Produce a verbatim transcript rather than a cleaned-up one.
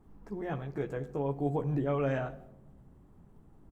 ทุกอย่างมันเกิดจากตัวกูคนเดียวเลยอะ